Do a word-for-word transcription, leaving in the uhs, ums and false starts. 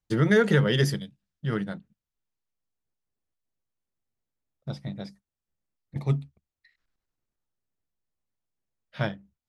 自分が良ければいいですよね。料理なんて。確かに確かに。こ、はい。